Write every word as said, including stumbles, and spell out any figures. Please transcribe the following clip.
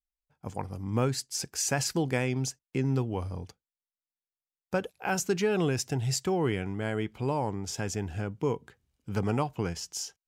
of one of the most successful games in the world. But as the journalist and historian Mary Polon says in her book, The Monopolists,